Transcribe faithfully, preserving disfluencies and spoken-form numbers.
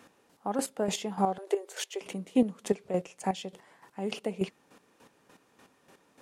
Орос Польшийн хоорондын зөрчил, тэндхийн нөхцөл байдал цаашид аюултай хэлбэрээр